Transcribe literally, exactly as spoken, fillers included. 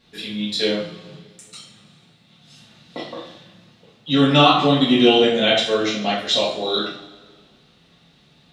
if you need to. You're not going to be building the next version of Microsoft Word.